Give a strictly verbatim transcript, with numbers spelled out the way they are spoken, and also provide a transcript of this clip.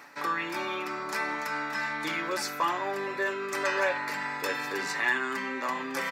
He was found in the wreck with his hand on the